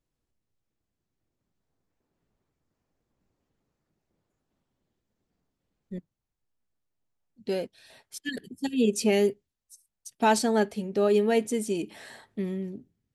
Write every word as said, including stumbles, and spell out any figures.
嗯，对，像像以前发生了挺多，因为自己嗯